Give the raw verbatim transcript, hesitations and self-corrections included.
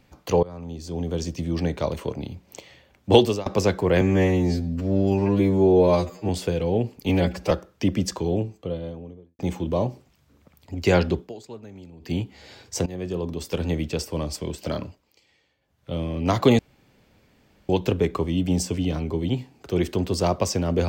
Trojanmi z Univerzity v Južnej Kalifornii. Bol to zápas ako remeň s búrlivou atmosférou, inak tak typickou pre univerzitný futbal, kde až do poslednej minúty sa nevedelo, kto strhne víťazstvo na svoju stranu. Nakoniec quarterbackovi Vinceovi Youngovi, ktorý v tomto zápase nabehal